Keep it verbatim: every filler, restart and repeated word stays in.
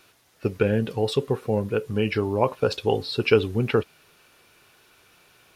The band also performed at major rock festivals such as Winterfest.